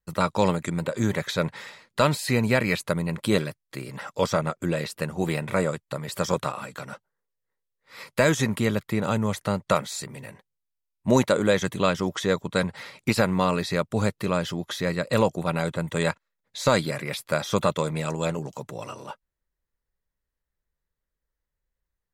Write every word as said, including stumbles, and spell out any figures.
tuhatyhdeksänsataakolmekymmentäyhdeksän tanssien järjestäminen kiellettiin osana yleisten huvien rajoittamista sota-aikana. Täysin kiellettiin ainoastaan tanssiminen. Muita yleisötilaisuuksia, kuten isänmaallisia puhetilaisuuksia ja elokuvanäytäntöjä, sai järjestää sotatoimialueen ulkopuolella.